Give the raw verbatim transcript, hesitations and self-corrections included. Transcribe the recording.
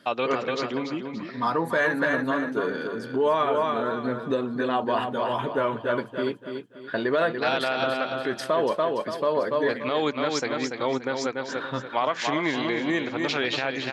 حضرتك حضرتك اليوم دي معروفة يعني إن إحنا بنقعد أسبوع نفضل نلعب واحدة واحدة ومش عارف إيه. خلي بالك لا لا لا بتتفوق بتتفوق كتير. تموت نفسك دي تموت نفسك. ما اعرفش مين اللي مين اللي في النشر الاشاعه دي